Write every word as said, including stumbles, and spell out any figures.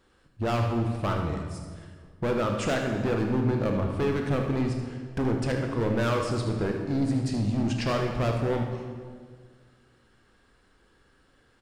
Yahoo Finance. Whether I'm tracking the daily movement of my favorite companies, doing technical analysis with an easy-to-use charting platform,